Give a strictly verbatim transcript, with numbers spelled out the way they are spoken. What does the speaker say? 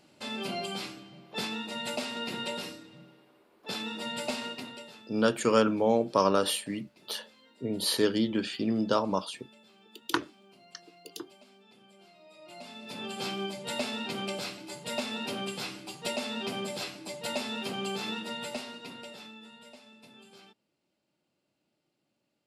Naturellement par la suite une série de films d'arts martiaux.